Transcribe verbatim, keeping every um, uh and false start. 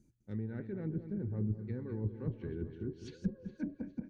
I mean, I can understand how the scammer was frustrated, Tris.